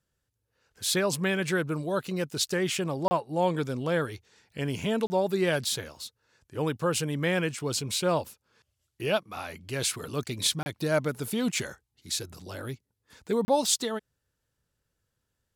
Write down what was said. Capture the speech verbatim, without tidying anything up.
The sales manager had been working at the station a lot longer than Larry, and he handled all the ad sales. The only person he managed was himself. "Yep, I guess we're looking smack dab at the future," he said to Larry. They were both staring